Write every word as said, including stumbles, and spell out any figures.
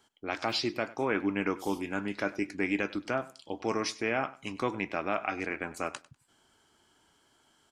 Lakaxitako eguneroko dinamikatik begiratuta, opor-ostea inkognita da Agirrerentzat.